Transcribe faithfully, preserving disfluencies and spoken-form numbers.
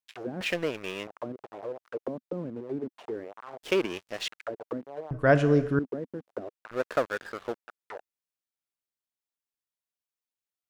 Rational naming Katie, as she gradually grew right herself, recovered her hope.